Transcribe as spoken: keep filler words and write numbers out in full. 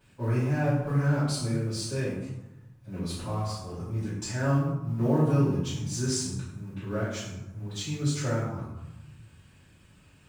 Or he had perhaps made a mistake, and it was possible that neither town nor village existed in the direction in which he was traveling.